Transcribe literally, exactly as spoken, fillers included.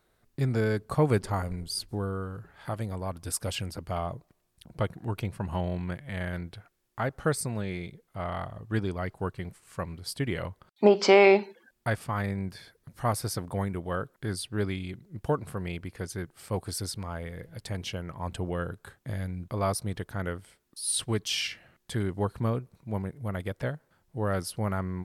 In the COVID times, we're having a lot of discussions about like working from home, and I personally uh, really like working from the studio. Me too. I find the process of going to work is really important for me because it focuses my attention onto work and allows me to kind of switch to work mode when we, when I get there. Whereas when I'm